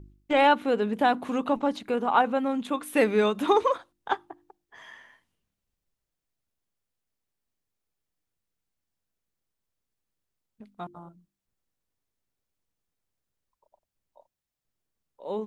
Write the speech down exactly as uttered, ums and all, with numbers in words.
şey yapıyordu. Bir tane kuru kafa çıkıyordu. Ay ben onu çok seviyordum. Aa, o